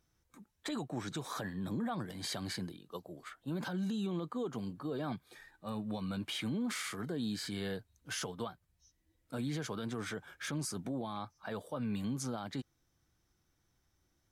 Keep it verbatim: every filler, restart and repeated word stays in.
这个故事就很能让人相信的一个故事，因为它利用了各种各样呃我们平时的一些手段，呃一些手段就是生死簿啊，还有换名字啊，这